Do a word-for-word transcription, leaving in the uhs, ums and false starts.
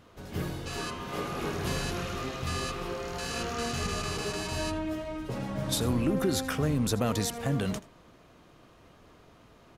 So Luca's claims about his pendant